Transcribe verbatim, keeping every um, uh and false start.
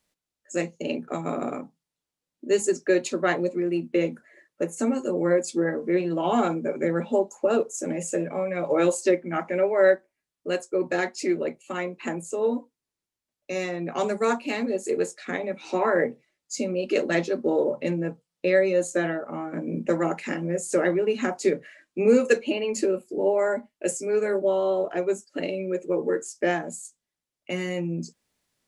because I think uh, this is good to write with really big, but some of the words were very long, though they were whole quotes. And I said, oh no, oil stick, not gonna work. Let's go back to like fine pencil. And on the raw canvas, it was kind of hard to make it legible in the areas that are on the raw canvas. So I really have to move the painting to the floor, a smoother wall. I was playing with what works best. And